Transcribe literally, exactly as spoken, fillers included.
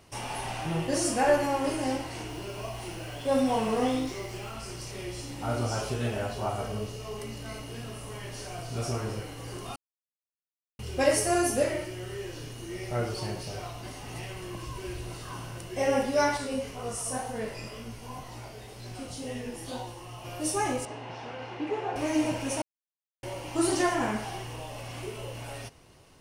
This is better than what we have. You have more room. I don't have shit in there, that's why I have room. That's the reason. But it still is bigger. Probably the same size. And like you actually have a separate kitchen and stuff. It's nice. You could really hook this up. Who's the Gemini?